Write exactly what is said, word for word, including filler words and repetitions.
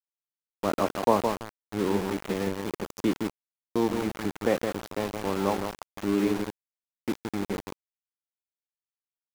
But of course, you will be carrying a seat, so be prepared to stand for long during peak periods.